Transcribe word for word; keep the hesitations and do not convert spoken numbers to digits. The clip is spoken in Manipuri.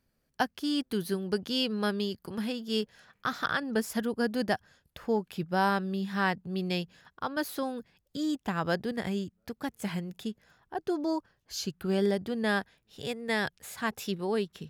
ꯑꯀꯤ ꯇꯨꯖꯨꯡꯕꯒꯤ ꯃꯃꯤ ꯀꯨꯝꯍꯩꯒꯤ ꯑꯍꯥꯟꯕ ꯁꯔꯨꯛ ꯑꯗꯨꯗ ꯊꯣꯛꯈꯤꯕ ꯃꯤꯍꯥꯠ ꯃꯤꯅꯩ ꯑꯃꯁꯨꯡ ꯏ ꯇꯥꯕ ꯑꯗꯨꯅ ꯑꯩ ꯇꯨꯀꯠꯆꯍꯟꯈꯤ, ꯑꯗꯨꯕꯨ ꯁꯤꯀ꯭ꯋꯦꯜ ꯑꯗꯨꯅ ꯍꯦꯟꯅ ꯁꯥꯊꯤꯕ ꯑꯣꯏꯈꯤ꯫